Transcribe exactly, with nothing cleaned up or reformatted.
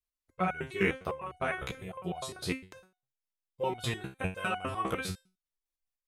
Päädyin kirjoittamaan päiväkirjaa vuosia sitten. Huomasin, että elämän hankalista